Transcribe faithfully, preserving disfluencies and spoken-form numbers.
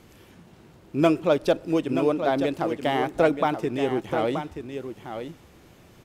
nâng phơi chất mua chấm nôn đại miền thảo ca trời ban thiên niên rụt hỏi